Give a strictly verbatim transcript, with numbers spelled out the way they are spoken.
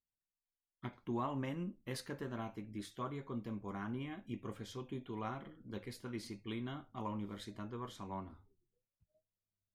Actualment és catedràtic d'Història Contemporània i professor titular d'aquesta disciplina a la Universitat de Barcelona.